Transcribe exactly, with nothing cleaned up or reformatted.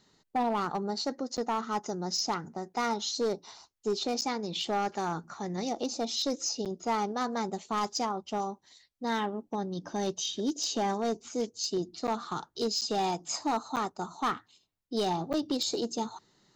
对啦，我们是不知道他怎么想的，但是的确像你说的，可能有一些事情在慢慢的发酵中。那如果你可以提前为自己做好一些策划的话，也未必是一件